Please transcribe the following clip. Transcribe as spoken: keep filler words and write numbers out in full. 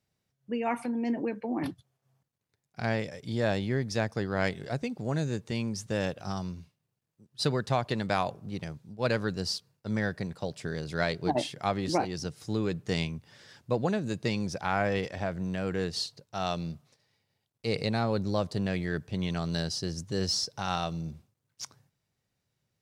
we are from the minute we're born. I yeah, you're exactly right. I think one of the things that um, so we're talking about, you know, whatever this American culture is, right? Which right. obviously right. is a fluid thing. But one of the things I have noticed, um, and I would love to know your opinion on this, is this um,